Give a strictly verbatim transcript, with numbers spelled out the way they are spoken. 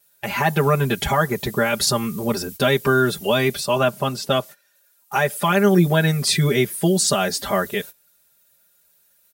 I had to run into Target to grab some, what is it, diapers, wipes, all that fun stuff. I finally went into a full-size Target.